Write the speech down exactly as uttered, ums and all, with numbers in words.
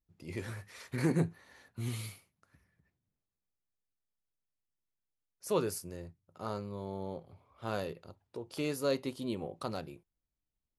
っていうそうですね。あの、はい。あと経済的にもかなり